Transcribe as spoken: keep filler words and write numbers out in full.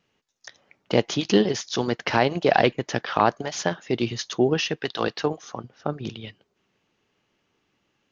Der Titel ist somit kein geeigneter Gradmesser für die historische Bedeutung von Familien.